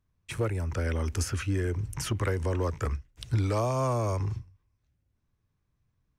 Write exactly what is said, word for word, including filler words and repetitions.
și varianta aia altă să fie supraevaluată. La